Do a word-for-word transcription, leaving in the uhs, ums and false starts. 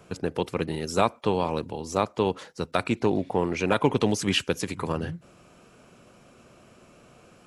potvrdenie za to, alebo za to, za takýto úkon, že nakoľko to musí byť špecifikované?